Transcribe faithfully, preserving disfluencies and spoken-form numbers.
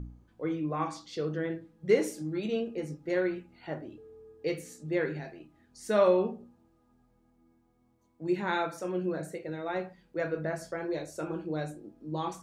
or you lost children, this reading is very heavy. It's very heavy. So we have someone who has taken their life. We have a best friend. We have someone who has lost